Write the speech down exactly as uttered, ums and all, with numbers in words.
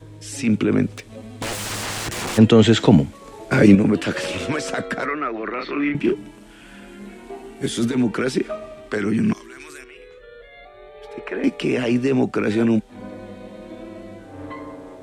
simplemente. Entonces, ¿cómo? Ay, no me, no me sacaron a gorrazo limpio. Eso es democracia, pero yo no hablemos de mí. ¿Usted cree que hay democracia en un